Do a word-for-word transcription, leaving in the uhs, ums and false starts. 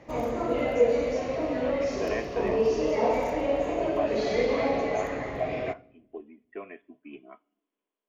Differenza di movimento, appare come una qualità meccanica in posizione supina.